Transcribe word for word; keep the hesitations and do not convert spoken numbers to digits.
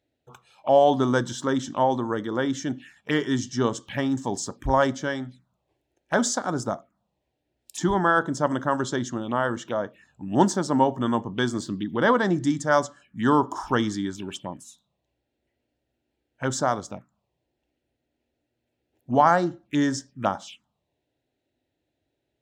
all the legislation, all the regulation. It is just painful supply chain. How sad is that? Two Americans having a conversation with an Irish guy, and one says, I'm opening up a business, and be, without any details, you're crazy is the response. How sad is that? Why is that?